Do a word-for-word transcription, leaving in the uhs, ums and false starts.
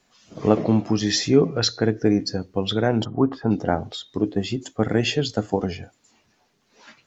La composició es caracteritza pels grans buits centrals, protegits per reixes de forja.